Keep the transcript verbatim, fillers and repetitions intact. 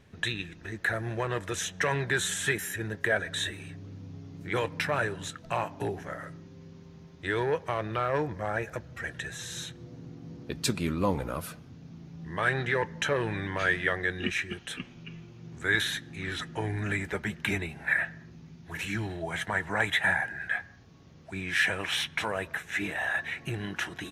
Indeed, become one of the strongest Sith in the galaxy. Your trials are over. You are now my apprentice. It took you long enough. Mind your tone, my young initiate. This is only the beginning. With you as my right hand, we shall strike fear into the